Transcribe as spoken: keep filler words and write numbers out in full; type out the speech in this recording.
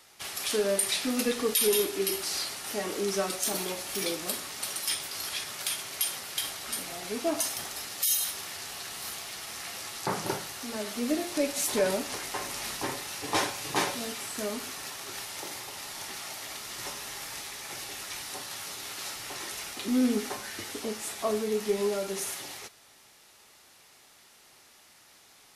so that through the cooking it can ooze out some more flavor. There we go. Now give it a quick stir, like so. Mmm, it's already giving out this